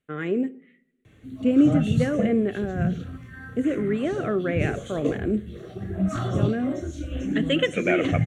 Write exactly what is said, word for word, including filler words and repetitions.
Nine. Danny DeVito and, uh, is it Rhea or Rhea Perlman? Y'all know? I think it's Rhea.